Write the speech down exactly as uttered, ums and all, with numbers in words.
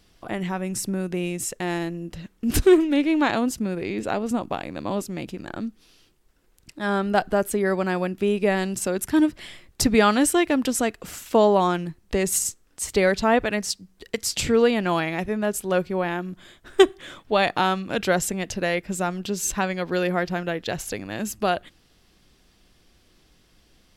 and having smoothies and making my own smoothies. I was not buying them. I was making them. Um, that that's the year when I went vegan. So it's kind of, to be honest, like I'm just like full on this stereotype, and it's it's truly annoying. I think that's low-key why I'm why I'm addressing it today, because I'm just having a really hard time digesting this. But